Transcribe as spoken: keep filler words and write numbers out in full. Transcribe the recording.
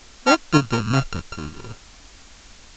What did they matter to you?